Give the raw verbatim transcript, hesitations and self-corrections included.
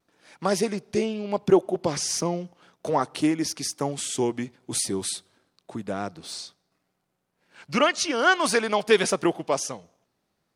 mas Ele tem uma preocupação com aqueles que estão sob os seus cuidados. Durante anos Ele não teve essa preocupação.